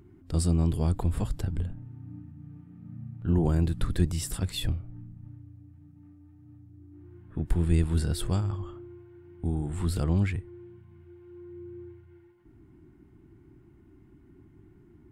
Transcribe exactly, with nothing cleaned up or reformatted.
dans un endroit confortable, loin de toute distraction. Vous pouvez vous asseoir ou vous allonger.